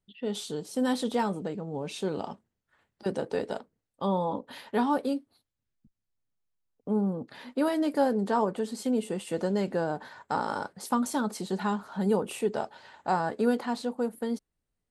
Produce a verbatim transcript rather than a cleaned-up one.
确实，现在是这样子的一个模式了。对的，对的，嗯，然后因嗯，因为那个你知道，我就是心理学学的那个呃方向，其实它很有趣的，呃，因为它是会分析。